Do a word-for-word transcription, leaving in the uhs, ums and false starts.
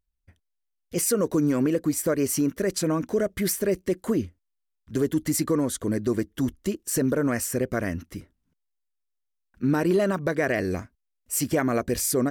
E sono cognomi le cui storie si intrecciano ancora più strette qui, dove tutti si conoscono e dove tutti sembrano essere parenti. Marilena Bagarella si chiama la persona